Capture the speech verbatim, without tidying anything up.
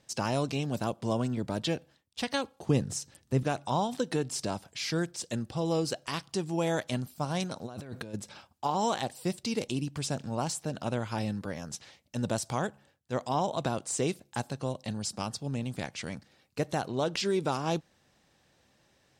Style game without blowing your budget? Check out Quince. They've got all the good stuff, shirts and polos, activewear, and fine leather goods, all at fifty to eighty percent less than other high-end brands. And the best part? They're all about safe, ethical, and responsible manufacturing. Get that luxury vibe